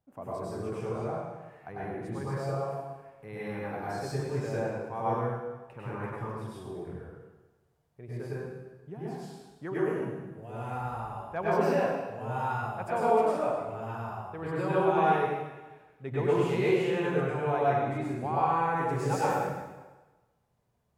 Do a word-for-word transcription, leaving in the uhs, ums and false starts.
Father simply shows up. I introduce myself, and I simply said, Father, can I come to school here? And he said, yes, you're, you're in. Wow. That was, that was it. it. Wow. That's, That's all it was. Wow. There was, there was no, no like negotiation, there was no like reason why, there was nothing.